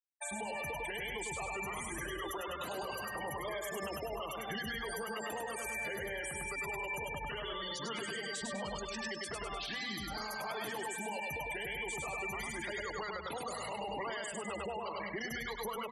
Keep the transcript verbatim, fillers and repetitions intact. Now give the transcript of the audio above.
Motherfucker, ain't no stopping me. Hit around the corner, I'm a blast when I wanna. Hit it around the corner. Hey, ass is the corner for my felonies. Really ain't too much that you can tell a G. Adios, motherfucker, ain't no stopping me. Hit around the corner, I'm a blast when I wanna. Hit it around the